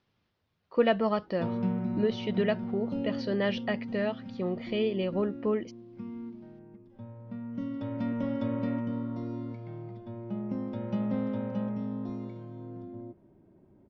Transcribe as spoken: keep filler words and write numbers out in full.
Collaborateurs: Monsieur Delacour, personnages acteurs qui ont créé les rôles Paul.